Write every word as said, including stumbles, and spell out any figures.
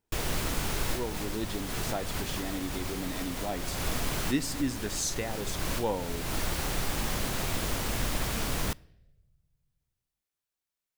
world religions besides Christianity gave women any rights. This is the status quo